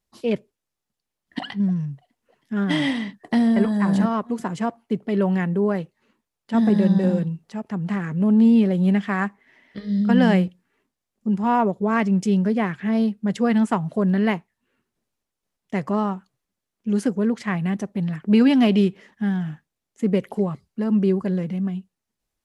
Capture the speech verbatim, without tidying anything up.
เอ็ดอืมอ่าแต่ลูกสาวชอบลูกสาวชอบติดไปโรงงานด้วยชอบไปเดินเดินชอบถามถามโน่นนี่อะไรอย่างนี้นะคะก็เลยคุณพ่อบอกว่าจริงๆก็อยากให้มาช่วยทั้งสองคนนั่นแหละแต่ก็รู้สึกว่าลูกชายน่าจะเป็นหลักบิ้วยังไงดีอ่าสิบเอ็ดขวบเริ่มบิ้วกันเลยได้ไหม